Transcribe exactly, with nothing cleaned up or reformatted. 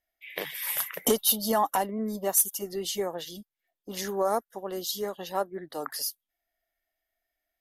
Étudiant à l'université de Géorgie, il joua pour les Georgia Bulldogs.